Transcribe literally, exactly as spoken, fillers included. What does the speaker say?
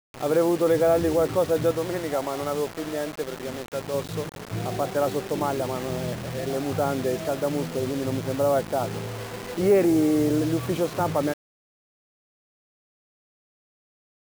Avrei voluto regalargli qualcosa già domenica, ma non avevo più niente praticamente addosso, a parte la sottomaglia, ma non è, le mutande e il scaldamuscoli, quindi non mi sembrava il caso. Ieri l'ufficio stampa mi ha